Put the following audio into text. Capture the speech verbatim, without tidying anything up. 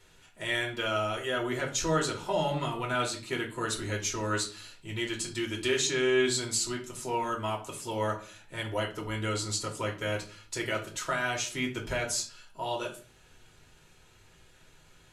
And uh, yeah, we have chores at home. Uh, when I was a kid, of course, we had chores. You needed to do the dishes and sweep the floor, mop the floor, and wipe the windows and stuff like that. Take out the trash, feed the pets, all that